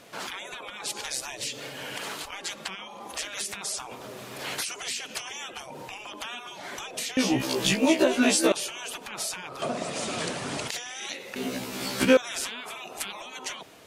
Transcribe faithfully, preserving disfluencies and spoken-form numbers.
Ainda mais, presidente, o edital de licitação, substituindo um modelo antigo de muitas licitações do passado, que priorizavam valor de